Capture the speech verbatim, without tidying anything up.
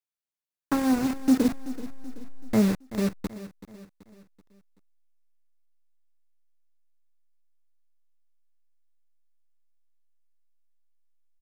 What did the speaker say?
Evet, evet, evet, evet, evet.